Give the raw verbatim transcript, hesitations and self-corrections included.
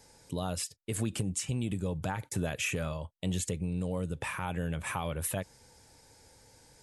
lust, if we continue to go back to that show and just ignore the pattern of how it affects